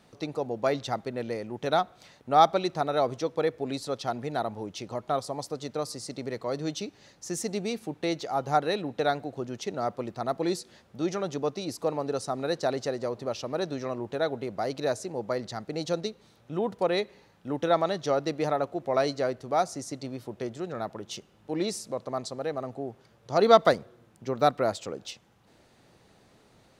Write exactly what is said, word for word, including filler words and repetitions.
Mobile झांपी नेले लुटेरा नयापल्ली थाना अभियोग पर पुलिस छानभिन आरंभ होईछि। घटनार समस्त चित्र सीसीटीवी रे कैद होईछि। सीसीटीवी फुटेज आधार रे लुटेरा खोजुछि नयापल्ली थाना पुलिस। दुई जन युवती इस्कन मंदिर सामने चली चली जाउथिबा समय दुई जन लुटेरा गोटे बाइक रे आसी मोबाइल झांपी नेइछन्ति। लुट परे लुटेरा माने जयदेव विहार आड़कू पलाई जाइथिबा सीसीटीवी फुटेज रु जणा पड़िछि। पुलिस वर्तमान समय मानकू धरिबा पई जोरदार प्रयास चलाइछि।